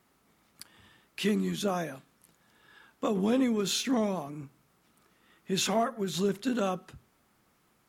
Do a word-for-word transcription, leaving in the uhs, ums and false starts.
King Uzziah. But when he was strong, his heart was lifted up